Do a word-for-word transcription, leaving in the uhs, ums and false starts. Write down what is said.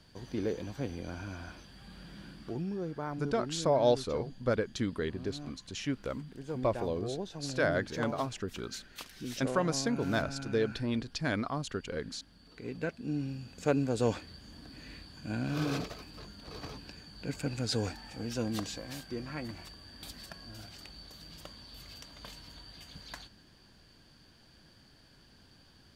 The Dutch saw also, but at too great a distance to shoot them, buffaloes, stags, and ostriches, and from a single nest they obtained ten ostrich eggs.